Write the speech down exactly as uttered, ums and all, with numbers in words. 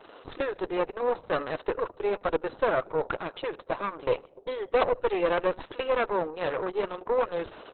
Slutdiagnosen efter upprepade besök och akutbehandling. Ida opererades flera gånger och genomgår nu